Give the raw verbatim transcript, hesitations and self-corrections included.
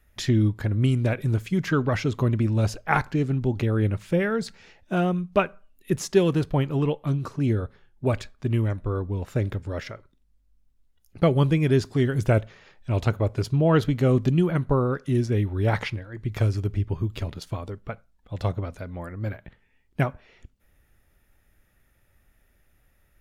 to kind of mean that in the future, Russia is going to be less active in Bulgarian affairs. Um, but it's still at this point a little unclear what the new emperor will think of Russia. But one thing that is clear is that, and I'll talk about this more as we go, the new emperor is a reactionary because of the people who killed his father. But I'll talk about that more in a minute. Now,